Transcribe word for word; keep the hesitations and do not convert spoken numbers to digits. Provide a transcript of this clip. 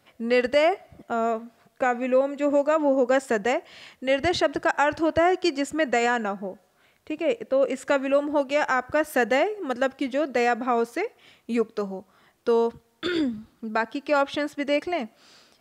निर्दय का विलोम जो होगा वो होगा सदय। निर्दय शब्द का अर्थ होता है कि जिसमें दया न हो, ठीक है, तो इसका विलोम हो गया आपका सदय, मतलब कि जो दया भाव से युक्त हो। तो बाकी के ऑप्शंस भी देख लें।